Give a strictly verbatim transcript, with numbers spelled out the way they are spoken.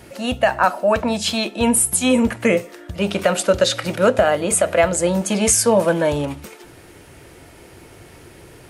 Какие-то охотничьи инстинкты. Рики там что-то шкребет, а Алиса прям заинтересована им.